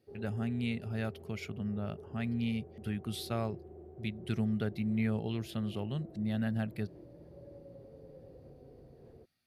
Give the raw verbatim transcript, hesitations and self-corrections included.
de hangi hayat koşulunda, hangi duygusal bir durumda dinliyor olursanız olun, dinleyen herkes